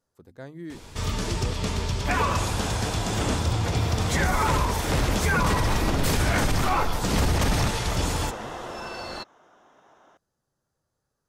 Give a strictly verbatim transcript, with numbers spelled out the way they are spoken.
的干预。